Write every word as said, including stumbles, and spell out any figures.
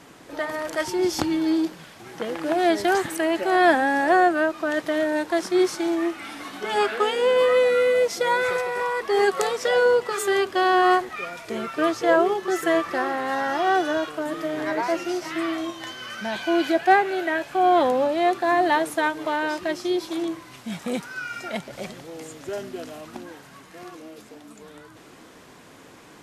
Kashishi, tekwe shokseka bakwata kashishi, tekwe sha, tekwe shokuseka, tekwe shokuseka bakwata kashishi, nakuja pani nako yekala sangwa kashishi.